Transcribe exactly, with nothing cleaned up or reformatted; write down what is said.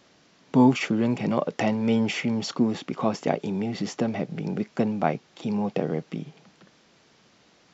both children cannot attend mainstream schools because their immune systems have been weakened by chemotherapy